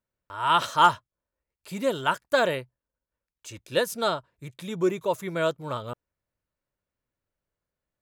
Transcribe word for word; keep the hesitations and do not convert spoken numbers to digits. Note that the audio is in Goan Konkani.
आहा! कितें लागता रे. चिंतलेंच ना इतली बरी कॉफी मेळत म्हूण हांगां.